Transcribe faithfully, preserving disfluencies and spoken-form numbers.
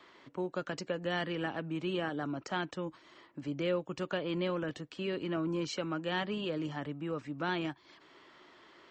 puka katika gari la abiria la matatu. Video kutoka eneo la tukio inaonyesha magari yaliharibiwa vibaya.